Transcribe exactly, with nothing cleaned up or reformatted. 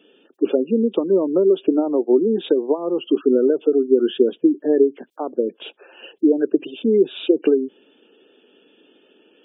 που θα γίνει το νέο μέλος στην Άνω Βουλή σε βάρος του φιλελεύθερου γερουσιαστή Έρικ Άμπετς. Οι ανεπιτυχείς εκλογές